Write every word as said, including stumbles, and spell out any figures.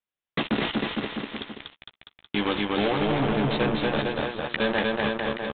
He was born in